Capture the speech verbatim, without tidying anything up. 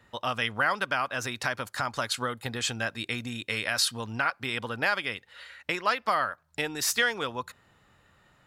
of a roundabout as a type of complex road condition that the A D A S will not be able to navigate. A light bar in the steering wheel will